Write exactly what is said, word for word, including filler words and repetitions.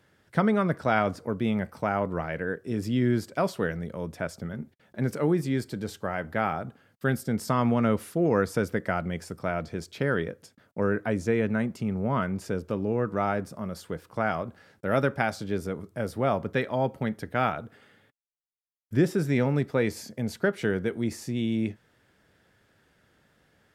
Coming on the clouds, or being a cloud rider, is used elsewhere in the Old Testament, and it's always used to describe God. For instance, Psalm one oh four says that God makes the clouds his chariot, or Isaiah nineteen one says the Lord rides on a swift cloud. There are other passages as well, but they all point to God. This is the only place in Scripture that we see